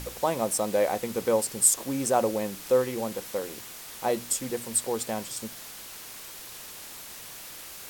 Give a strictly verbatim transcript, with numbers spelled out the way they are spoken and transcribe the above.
But playing on Sunday, I think the Bills can squeeze out a win thirty-one to thirty. I had two different scores down just in